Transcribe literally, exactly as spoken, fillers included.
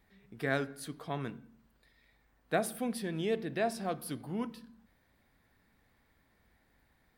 Geld zu kommen. Das funktionierte deshalb so gut,